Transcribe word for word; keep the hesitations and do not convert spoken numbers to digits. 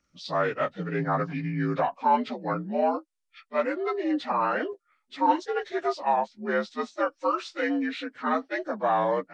site at pivoting out of e d u dot com to learn more. But in the meantime, Tom's going to kick us off with the th- first thing you should kind of think about